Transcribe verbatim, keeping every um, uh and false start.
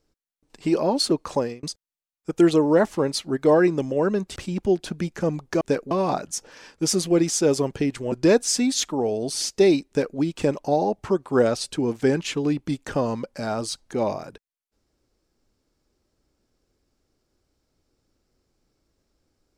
He also claims that there's a reference regarding the Mormon people to become gods. This is what he says on page one. The Dead Sea Scrolls state that we can all progress to eventually become as God.